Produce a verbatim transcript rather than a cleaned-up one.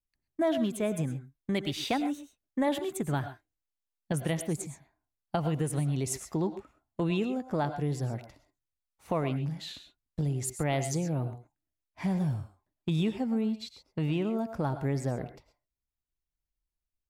Нажмите один. На песчаный нажмите два. Здравствуйте. Вы дозвонились в клуб Villa Club Resort. For English, please press zero. Hello. You have reached Villa Club Resort.